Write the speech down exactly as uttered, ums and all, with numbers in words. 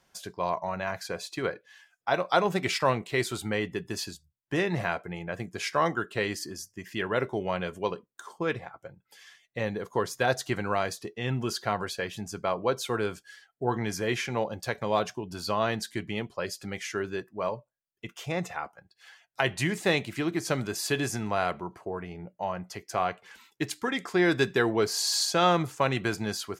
law on access to it. I don't, I don't think a strong case was made that this has been happening. I think the stronger case is the theoretical one of, well, it could happen. And of course, that's given rise to endless conversations about what sort of organizational and technological designs could be in place to make sure that, well, it can't happen. I do think if you look at some of the Citizen Lab reporting on TikTok, it's pretty clear that there was some funny business with